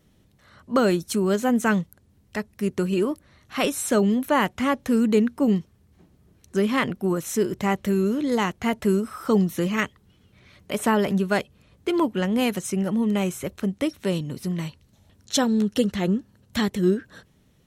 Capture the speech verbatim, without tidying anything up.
Bởi Chúa răn rằng, các Kitô hữu hãy sống và tha thứ đến cùng. Giới hạn của sự tha thứ là tha thứ không giới hạn. Tại sao lại như vậy? Tiết mục Lắng nghe và suy ngẫm hôm nay sẽ phân tích về nội dung này. Trong Kinh Thánh, tha thứ